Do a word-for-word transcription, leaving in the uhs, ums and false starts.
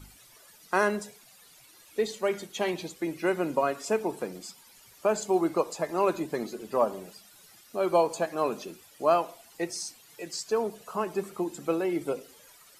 And this rate of change has been driven by several things. First of all, we've got technology things that are driving us. Mobile technology. Well, it's, it's still quite difficult to believe that